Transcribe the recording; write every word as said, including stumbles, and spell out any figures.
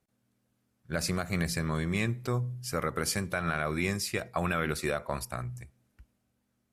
Las imágenes en movimiento se representan a la audiencia a una velocidad constante.